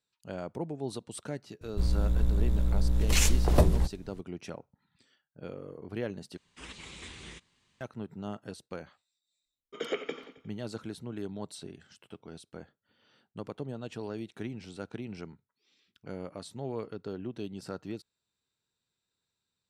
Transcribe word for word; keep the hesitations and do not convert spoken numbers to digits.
Э, Пробовал запускать э, за это время раз пять-десять, но всегда выключал. Э, В реальности някнуть на СП. Меня захлестнули эмоции. Что такое СП? Но потом я начал ловить кринж за кринжем. Э, Основа — это лютое несоответствие